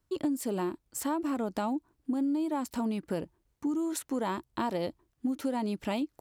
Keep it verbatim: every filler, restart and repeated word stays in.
बे ओनसोला सा भारतआव मोननै राजथावनिफोर पुरुषपुरा आरो मथुरानिफ्राय